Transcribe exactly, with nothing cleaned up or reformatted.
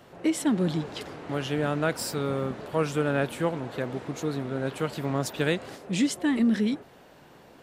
et symbolique. Moi j'ai un axe euh, proche de la nature, donc il y a beaucoup de choses au niveau de la nature qui vont m'inspirer. Justin Emery